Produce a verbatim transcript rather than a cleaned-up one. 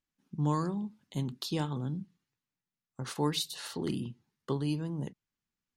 Morrill and Cialan are forced to flee, believing that